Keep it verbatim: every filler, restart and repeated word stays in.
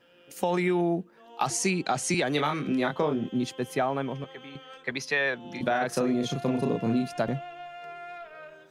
portfóliu asi, asi ja nemám nejako nič špeciálne, možno keby, keby ste vy chceli niečo k tomuto doplniť, tak...